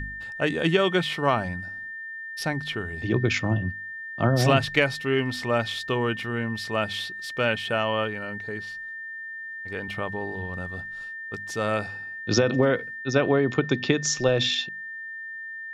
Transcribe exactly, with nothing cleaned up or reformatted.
A, a yoga shrine. Sanctuary. A yoga shrine. All right. Slash guest room, slash storage room, slash spare shower, you know, in case I get in trouble or whatever. But uh, is that where is that where you put the kids slash